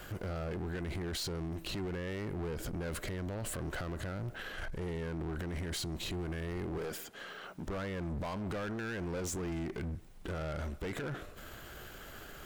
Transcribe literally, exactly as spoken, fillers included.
Uh, we're going to hear some Q and A with Nev Campbell from Comic-Con, and we're going to hear some Q and A with Brian Baumgartner and Leslie uh, Baker.